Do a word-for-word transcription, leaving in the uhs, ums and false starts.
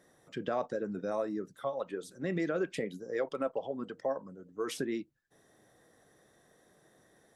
to adopt that in the value of the colleges. And they made other changes. They opened up a whole new department of diversity,